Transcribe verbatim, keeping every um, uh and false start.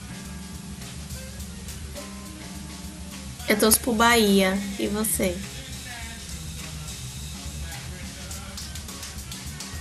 Eu torço pro Bahia. E você?